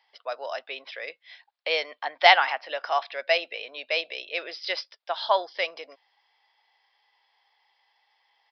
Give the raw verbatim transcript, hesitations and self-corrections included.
by what I'd been through. In, and then I had to look after a baby, a new baby. It was just, the whole thing didn't